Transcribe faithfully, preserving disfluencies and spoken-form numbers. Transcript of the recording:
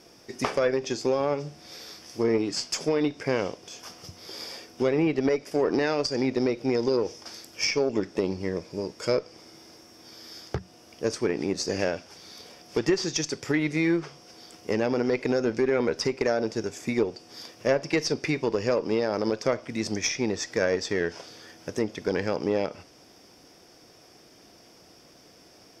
fifty-five inches long, weighs twenty pounds. What I need to make for it now is I need to make me a little shoulder thing here, a little cup. That's what it needs to have. But this is just a preview, and I'm going to make another video. I'm going to take it out into the field. I have to get some people to help me out. I'm going to talk to these machinist guys here. I think they're going to help me out.